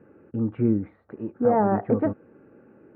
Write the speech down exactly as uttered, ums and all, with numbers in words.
induced. It felt yeah, really it just